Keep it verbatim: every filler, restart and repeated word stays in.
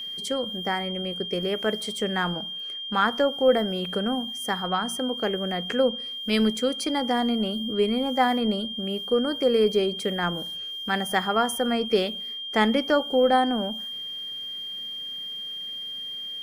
దానిని మీకు తెలియపరచుచున్నాము. మాతో కూడా మీకును సహవాసము కలుగునట్లు మేము చూచిన దానిని వినిన దానిని మీకును తెలియజేయుచున్నాము. మన సహవాసమైతే తండ్రితో కూడాను